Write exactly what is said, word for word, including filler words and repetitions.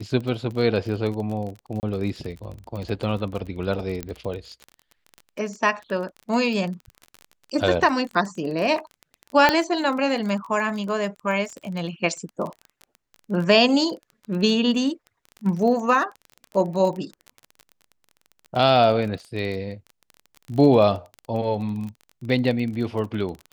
Y súper, súper gracioso como, como lo dice, con, con ese tono tan particular de, de Forrest. Exacto, muy bien. A Esto ver, está muy fácil, ¿eh? ¿Cuál es el nombre del mejor amigo de Forrest en el ejército? ¿Benny, Billy, Bubba o Bobby? ah, bueno, este, Bua o mm, Benjamin Buford Blue.